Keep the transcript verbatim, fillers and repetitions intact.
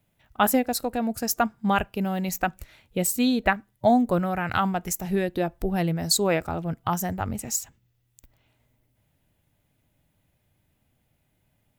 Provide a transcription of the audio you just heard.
asiakaskokemuksesta, markkinoinnista ja siitä, onko Noran ammatista hyötyä puhelimen suojakalvon asentamisessa.